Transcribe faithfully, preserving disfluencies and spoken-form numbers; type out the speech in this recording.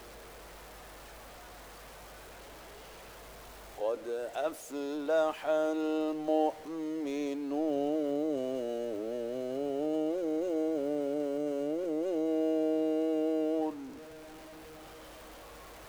قد أفلح المؤمنون